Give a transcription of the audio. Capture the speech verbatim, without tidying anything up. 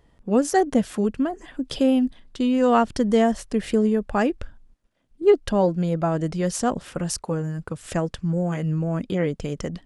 Was that the footman who came to you after death to fill your pipe? You told me about it yourself. Raskolnikov felt more and more irritated.